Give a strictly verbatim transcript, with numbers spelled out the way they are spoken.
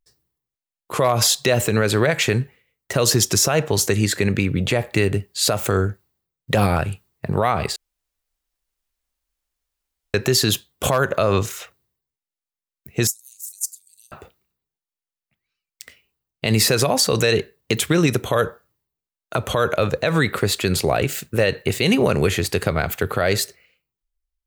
cross, death, and resurrection, tells his disciples that he's going to be rejected, suffer, die, and rise. That this is part of his life that's coming up. And he says also that it, it's really the part, a part of every Christian's life that if anyone wishes to come after Christ,